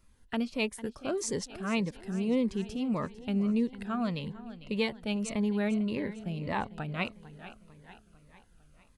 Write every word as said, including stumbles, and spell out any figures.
And it takes the closest kind of community teamwork in the newt colony to get things anywhere near cleaned up by night.